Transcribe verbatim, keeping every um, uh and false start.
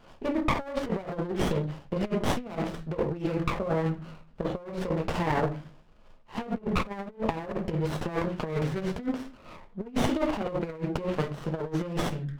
In the course of evolution, it had chanced that we had torn, the horse and the cow, had been crowded out in the struggle for existence. We should have had a very different civilization.